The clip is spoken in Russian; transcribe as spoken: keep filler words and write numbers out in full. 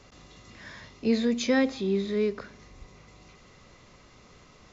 изучать язык